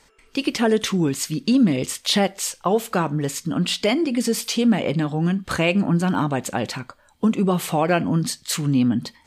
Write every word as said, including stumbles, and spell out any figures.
Digitale Tools wie E-Mails, Chats, Aufgabenlisten und ständige Systemerinnerungen prägen unseren Arbeitsalltag und überfordern uns zunehmend.